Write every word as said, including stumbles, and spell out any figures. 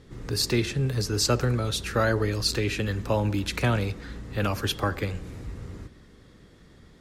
The station is the southernmost Tri-Rail station in Palm Beach County and offers parking.